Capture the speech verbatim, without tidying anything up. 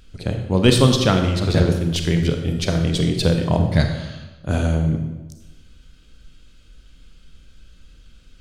Okay. Well, this one's Chinese because okay. everything screams in Chinese when you turn it on. Okay. Um,